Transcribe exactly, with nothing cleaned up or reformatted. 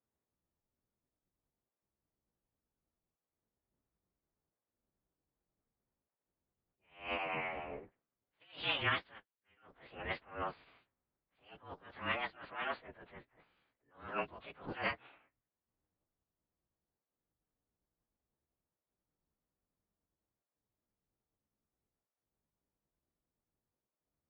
Eh, sí, sí, yo esto en ocasiones con los cinco o cuatro años más o menos, entonces pues lo hablo un poquito, ¿verdad?